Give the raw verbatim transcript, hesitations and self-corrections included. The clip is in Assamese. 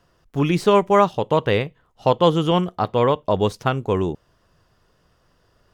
পুলিচৰ পৰা সততে শতযোজন আঁতৰত অৱস্থান কৰোঁ